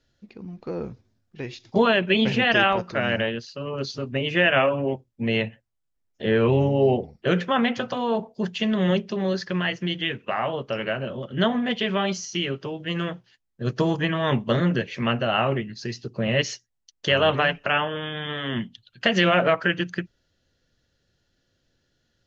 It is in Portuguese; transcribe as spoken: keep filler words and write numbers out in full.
que eu nunca prestei, Pô, é bem perguntei pra geral, tu, não. cara. Eu sou, eu sou bem geral mesmo. Eu, Hum, eu, ultimamente eu tô curtindo muito música mais medieval, tá ligado? Eu- Não medieval em si, eu tô ouvindo, eu tô ouvindo uma banda chamada Aure, não sei se tu conhece, que ela vai Áurea? pra um, quer dizer, eu, eu acredito que